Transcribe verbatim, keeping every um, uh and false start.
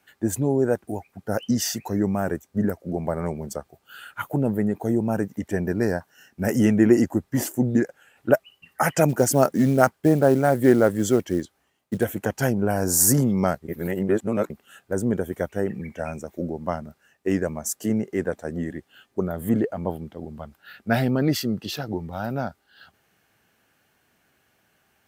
There's no way that utaishi kwa hiyo marriage bila kugombana na mwenzako. Hakuna venye kwa hiyo marriage itaendelea na iendelee ikuwe peaceful bila la, hata mkasema unapenda I love you I love you zote hizo. Itafika time lazima lazima itafika time mtaanza kugombana, either maskini either tajiri. Kuna vile ambavyo mtagombana. Na haimaanishi mkishagombana